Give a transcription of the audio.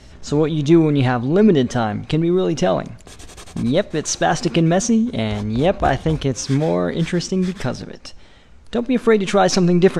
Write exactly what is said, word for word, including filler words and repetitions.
So what you do when you have limited time can be really telling. Yep, it's spastic and messy, and yep, I think it's more interesting because of it. Don't be afraid to try something different.